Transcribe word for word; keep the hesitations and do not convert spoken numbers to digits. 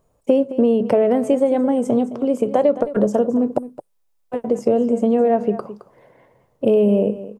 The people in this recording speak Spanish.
Sí, mi carrera en sí se llama diseño publicitario, pero es algo muy parecido al diseño gráfico. Eh,